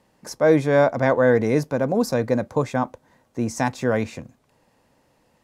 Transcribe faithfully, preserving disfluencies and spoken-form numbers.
exposure about where it is, but I'm also going to push up the saturation.